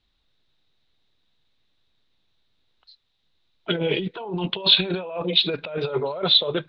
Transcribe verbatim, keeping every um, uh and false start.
É, então, não posso revelar muitos detalhes agora, só depois